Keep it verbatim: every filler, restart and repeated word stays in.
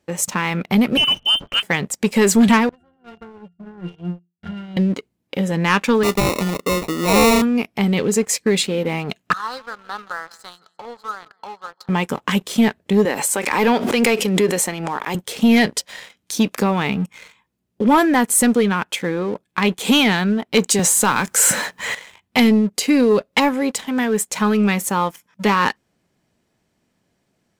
this time, and it made a difference because when I was and it was a natural labor and it was long and it was excruciating, I remember saying over and over to Michael, I can't do this. Like, I don't think I can do this anymore. I can't keep going. One, that's simply not true. I can, it just sucks. And two, every time I was telling myself that